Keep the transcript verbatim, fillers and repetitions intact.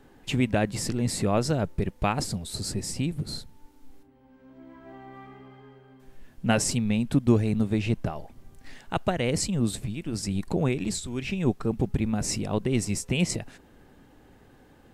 Atividade silenciosa perpassam sucessivos. Nascimento do reino vegetal. Aparecem os vírus e com eles surgem o campo primacial da existência.